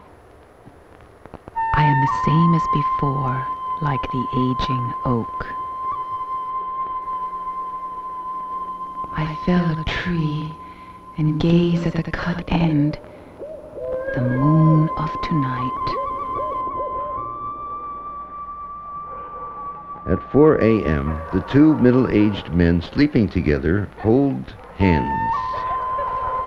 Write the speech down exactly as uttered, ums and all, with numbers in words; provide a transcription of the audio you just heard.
I am the same as before, like the aging oak. I fell a tree and gaze at the cut end, the moon of tonight. At four a m, the two middle-aged men sleeping together hold hands.